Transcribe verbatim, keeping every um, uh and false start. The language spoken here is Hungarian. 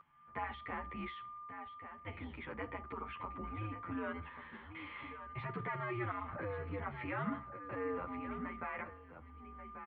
táskát is, nekünk is a detektoros kapunk külön. És hát utána jön a, jön a film, a film Nagyvára.